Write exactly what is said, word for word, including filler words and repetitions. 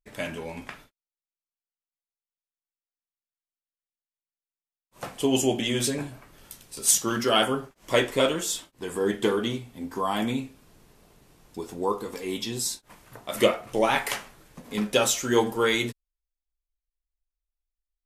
pendulum. Tools we'll be using is a screwdriver, pipe cutters. They're very dirty and grimy with work of ages. I've got black industrial grade